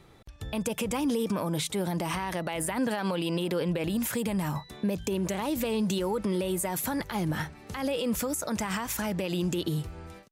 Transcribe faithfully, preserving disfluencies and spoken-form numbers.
Entdecke dein Leben ohne störende Haare bei Sandra Molinedo in Berlin-Friedenau. Mit dem drei Wellen Dioden Laser von Alma. Alle Infos unter haarfrei berlin punkt de.